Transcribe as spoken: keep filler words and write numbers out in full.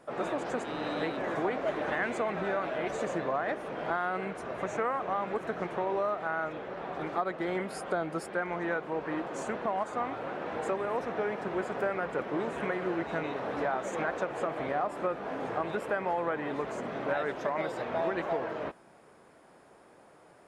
This was just a quick hands-on here on H T C Vive, and for sure um, with the controller and in other games than this demo here, it will be super awesome. So we're also going to visit them at the booth. Maybe we can yeah, snatch up something else, but um, this demo already looks very promising, really cool.